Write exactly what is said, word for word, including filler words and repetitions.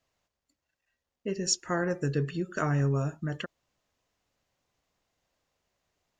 It is part of the Dubuque, Iowa metropolitan statistical area.